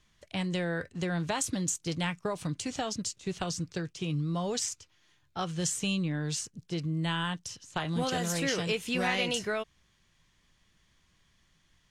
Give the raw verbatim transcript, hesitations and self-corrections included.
and their their investments did not grow from two thousand to two thousand thirteen. Most of the seniors did not silent well, generation. Well, that's true. If you right. had any girls